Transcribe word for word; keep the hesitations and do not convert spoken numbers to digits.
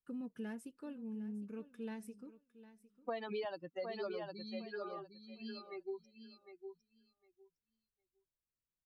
como clásico, algún rock clásico. Bueno, mira lo que te digo, los vi, los vi, me gusta, me gusta.